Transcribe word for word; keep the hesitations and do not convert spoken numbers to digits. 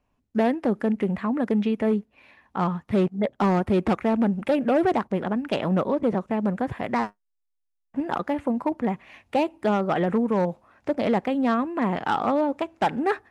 Đến từ kênh truyền thống là kênh giê tê. Ờ, thì ờ, thì thật ra mình cái đối với đặc biệt là bánh kẹo nữa thì thật ra mình có thể đánh ở cái phân khúc là các ờ, gọi là rural, tức nghĩa là cái nhóm mà ở các tỉnh á,